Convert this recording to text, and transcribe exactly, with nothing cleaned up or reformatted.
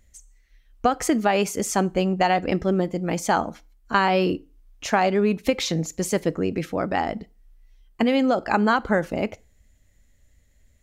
Buck's advice is something that I've implemented myself. I try to read fiction specifically before bed. And I mean, look, I'm not perfect.